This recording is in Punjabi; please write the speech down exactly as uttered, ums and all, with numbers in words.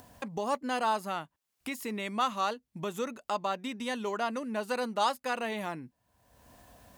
ਮੈਂ ਬਹੁਤ ਨਾਰਾਜ਼ ਹਾਂ ਕਿ ਸਿਨੇਮਾ ਹਾਲ ਬਜ਼ੁਰਗ ਆਬਾਦੀ ਦੀਆਂ ਲੋੜਾਂ ਨੂੰ ਨਜ਼ਰਅੰਦਾਜ਼ ਕਰ ਰਹੇ ਹਨ।